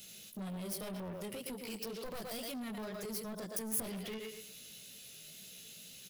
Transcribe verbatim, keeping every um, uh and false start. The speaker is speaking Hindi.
मैंने इस बार बर्थडे पे, क्योंकि तुझको पता है कि मैं बर्थडे बहुत अच्छे से सेलिब्रेट